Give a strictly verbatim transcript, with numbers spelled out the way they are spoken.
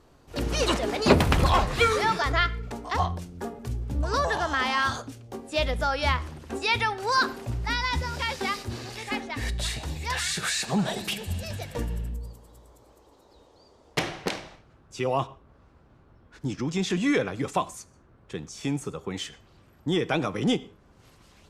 闭嘴吧你！不用管他。哎，你们愣着干嘛呀？接着奏乐，接着舞。来来，从开始，从开始。这女的是有什么毛病？齐王，你如今是越来越放肆，朕亲赐的婚事，你也胆敢违逆？